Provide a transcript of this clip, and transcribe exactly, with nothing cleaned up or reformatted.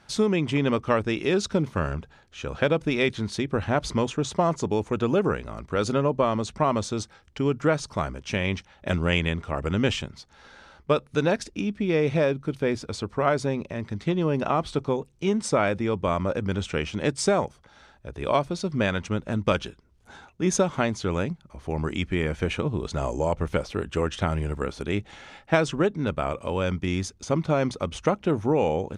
Assuming Gina McCarthy is confirmed, she'll head up the agency perhaps most responsible for delivering on President Obama's promises to address climate change and rein in carbon emissions. But the next E P A head could face a surprising and continuing obstacle inside the Obama administration itself, at the Office of Management and Budget. Lisa Heinzerling, a former E P A official who is now a law professor at Georgetown University, has written about O M B's sometimes obstructive role